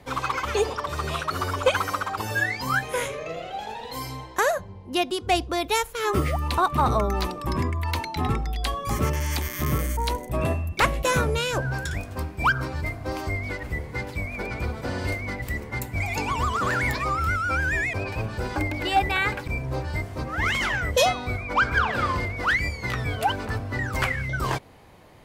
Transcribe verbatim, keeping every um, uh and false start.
Oh, jadi baik bơ đa phòng. Oh, oh, oh. Bắt đầu nào. Diana.